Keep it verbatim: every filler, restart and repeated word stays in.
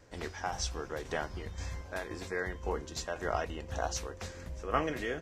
and your password right down here. That is very important. Just have your I D and password. So what I'm going to do